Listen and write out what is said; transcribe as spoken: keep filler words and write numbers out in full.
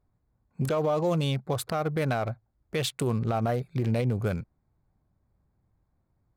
गावबा-गावनि poster, बेनार, पेस्टुन लानाय लिरनाय नुगोन।